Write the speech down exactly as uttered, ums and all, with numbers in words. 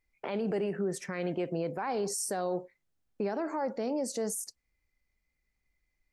anybody who is trying to give me advice. So the other hard thing is just